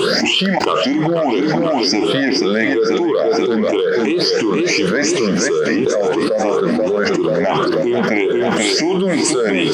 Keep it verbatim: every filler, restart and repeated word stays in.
Impuls in vier ligatura entre estul și vestul țării, sau totodată cu estul de mare, între sudul țării